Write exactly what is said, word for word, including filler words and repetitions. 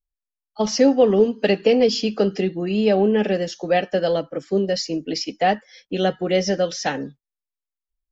El seu volum pretén així contribuir a una redescoberta de la profunda simplicitat i la puresa del sant.